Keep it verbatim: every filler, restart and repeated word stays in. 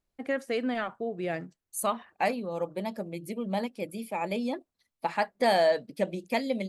كده في سيدنا يعقوب يعني. صح، ايوه، ربنا كان مديله الملكه دي فعليا. فحتى كان بيكلم